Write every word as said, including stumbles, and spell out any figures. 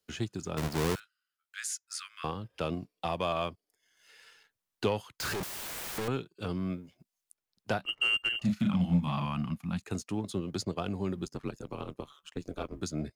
Geschichte sein soll bis Sommer dann aber doch soll, ähm, da relativ viel am Rumwabern und vielleicht kannst du uns so 'n bisschen reinholen. Du bist da vielleicht aber einfach schlicht und ergreifend 'n bisschen